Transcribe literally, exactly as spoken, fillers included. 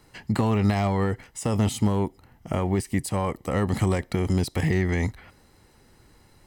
Golden Hour, Southern Smoke, uh, Whiskey Talk, The Urban Collective, Misbehaving.